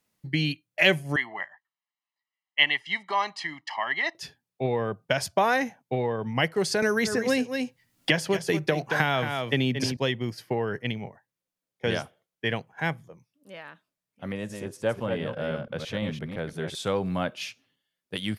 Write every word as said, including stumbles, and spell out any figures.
be everywhere. And if you've gone to Target or Best Buy or Micro Center recently, recently guess what, guess they, what don't they don't have, have any, any display booths for anymore, because yeah. they don't have them. Yeah. I mean, it's it's definitely a, a shame because there's so much that you